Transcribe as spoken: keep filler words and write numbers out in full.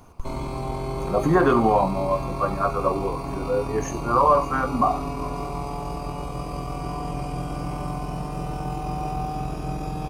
La figlia dell'uomo, accompagnata da Walker, riesce però a fermarlo.